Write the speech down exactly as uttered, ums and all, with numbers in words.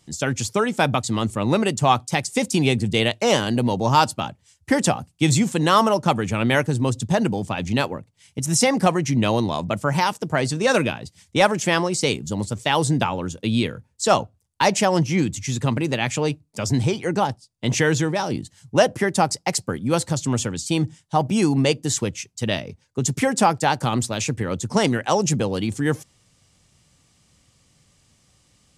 and start at just thirty-five bucks a month for unlimited talk, text, fifteen gigs of data, and a mobile hotspot. Pure Talk gives you phenomenal coverage on America's most dependable five G network. It's the same coverage you know and love, but for half the price of the other guys. The average family saves almost one thousand dollars a year. So I challenge you to choose a company that actually doesn't hate your guts and shares your values. Let Pure Talk's expert U S customer service team help you make the switch today. Go to puretalk.com slash Shapiro to claim your eligibility for your